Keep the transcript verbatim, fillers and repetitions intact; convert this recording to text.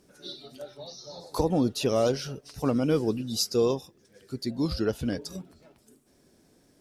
Cordon de tirage, prends la manœuvre du Distor, côté gauche de la fenêtre.